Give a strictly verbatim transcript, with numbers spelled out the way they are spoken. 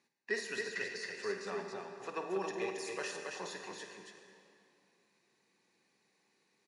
This was the case, for example, for the Watergate Special Prosecutor.